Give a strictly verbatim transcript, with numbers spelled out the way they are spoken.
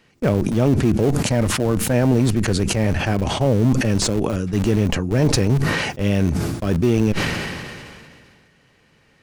you know, young people can't afford families because they can't have a home, and so uh, they get into renting, and by being